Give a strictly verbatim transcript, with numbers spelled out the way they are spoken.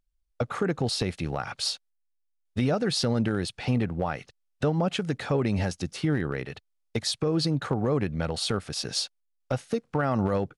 a critical safety lapse. The other cylinder is painted white, though much of the coating has deteriorated, exposing corroded metal surfaces. A thick brown rope